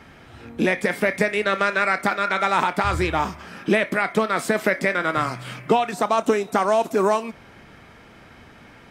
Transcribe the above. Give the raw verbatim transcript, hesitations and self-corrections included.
God is about to interrupt the wrong